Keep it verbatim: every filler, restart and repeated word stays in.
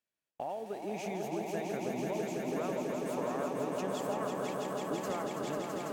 All the issues we think are the most relevant for our region's farmers, we try to present